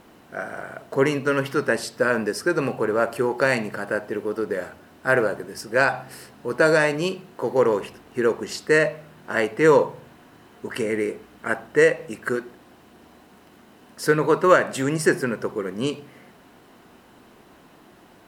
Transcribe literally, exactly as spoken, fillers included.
コリントの人たちとあるんですけども、これは教会に語っていることではあるわけですが、お互いに心を広くして相手を受け入れ合っていく。そのことはじゅうに節のところに